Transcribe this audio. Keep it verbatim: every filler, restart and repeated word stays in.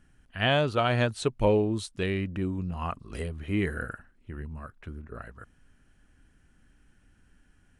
"As I had supposed, they do not live here," he remarked to the driver.